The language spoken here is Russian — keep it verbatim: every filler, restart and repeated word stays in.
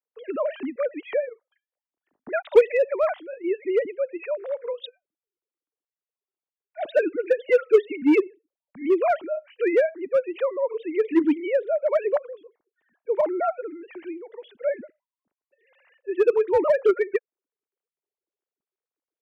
Давай я не поотвечаю. Насколько это важно, если я не отвечал на вопросы? Абсолютно для всех, кто сидит. Не важно, что я не поотвечал на вопросы. Если вы не задавали вопросов, то вам надо на чужие вопросы, правильно? То есть это будет волновать только